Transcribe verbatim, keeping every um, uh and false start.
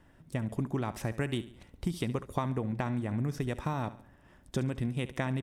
อย่างคุณกุหลาบสายประดิษฐ์ที่เขียนบทความโด่งดังอย่างมนุษยภาพจนมาถึงเหตุการณ์ใน